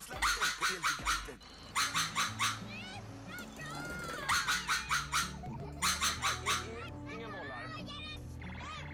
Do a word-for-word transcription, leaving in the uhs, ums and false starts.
El gigante.